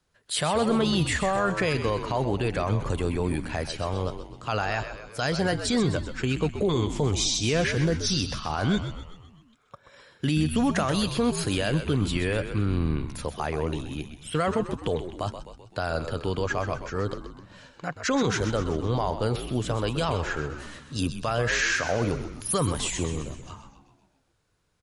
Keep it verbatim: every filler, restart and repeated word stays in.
瞧了这么一圈，这个考古队长可就犹豫开枪了。看来呀、啊，咱现在进的是一个供奉邪神的祭坛。李组长一听此言，顿觉，嗯，此话有理。虽然说不懂吧，但他多多少少知道，那正神的容貌跟塑像的样式，一般少有这么凶的吧。